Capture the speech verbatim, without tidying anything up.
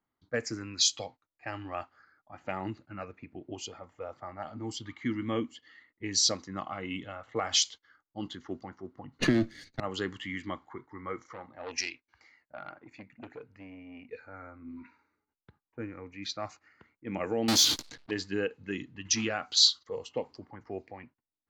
better than the stock camera, I found, and other people also have uh, found that. And also the Q remote is something that I uh, flashed onto four point four point two, and I was able to use my quick remote from L G. Uh, if you look at the um, L G stuff in my ROMs, there's the, the, the G apps for stock four point four point